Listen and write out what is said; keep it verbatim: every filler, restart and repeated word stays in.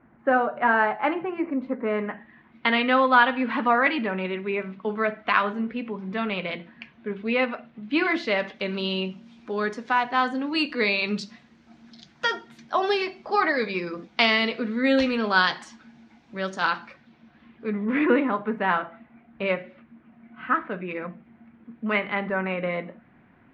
So uh, anything you can chip in, and I know a lot of you have already donated. We have over a thousand people who donated. But if we have viewership in the four to five thousand a week range, that's only a quarter of you, and it would really mean a lot. Real talk. It would really help us out if half of you went and donated